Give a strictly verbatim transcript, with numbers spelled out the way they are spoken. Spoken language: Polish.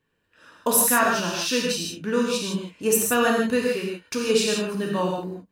Oskarża, szydzi, bluźni, jest pełen pychy, czuje się równy Bogu.